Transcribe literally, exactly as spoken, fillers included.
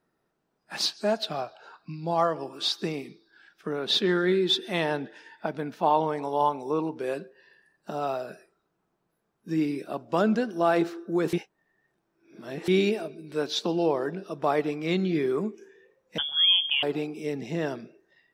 That's, that's a marvelous theme for a series, and I've been following along a little bit. Uh, the abundant life with He, that's the Lord, abiding in you, and abiding in Him.